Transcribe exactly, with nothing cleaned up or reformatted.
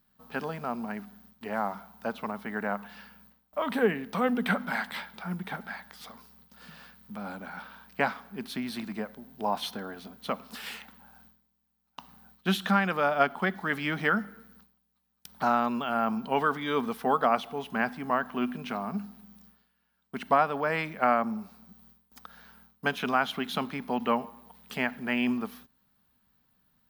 pedaling on my, yeah, that's when I figured out, okay, time to cut back, time to cut back. So, but uh, yeah, it's easy to get lost there, isn't it? So, just kind of a, a quick review here. Um, um, overview of the four Gospels, Matthew, Mark, Luke, and John, which, by the way, um, mentioned last week, some people don't can't name the